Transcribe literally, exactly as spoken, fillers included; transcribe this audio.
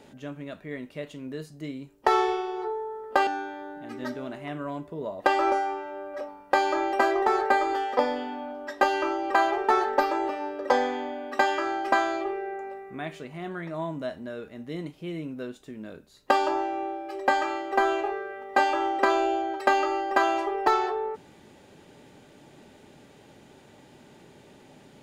jumping up here and catching this D, and then doing a hammer-on pull-off. I'm actually hammering on that note and then hitting those two notes.